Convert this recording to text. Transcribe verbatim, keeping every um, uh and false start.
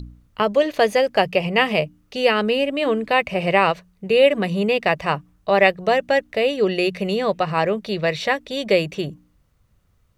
अबुल फ़ज़ल का कहना है कि आमेर में उनका ठहराव डेढ़ महीने का था और अकबर पर कई उल्लेखनीय उपहारों की वर्षा की गई थी।